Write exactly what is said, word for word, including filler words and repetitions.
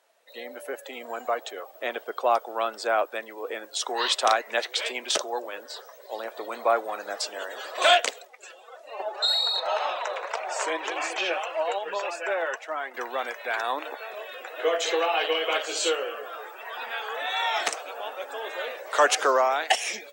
Game to fifteen, win by two. And if the clock runs out, then you will, and the score is tied, next team to score wins. Only have to win by one in that scenario. Saint John Smith almost there, trying to run it down. Coach Karai going back to serve. Coach Karai.